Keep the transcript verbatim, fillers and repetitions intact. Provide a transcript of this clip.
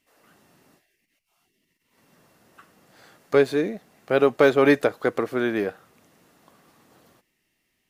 Pues sí, pero pues ahorita, ¿qué preferiría?